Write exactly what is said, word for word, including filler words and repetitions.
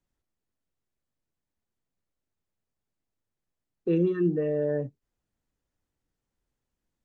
ايه هي ال-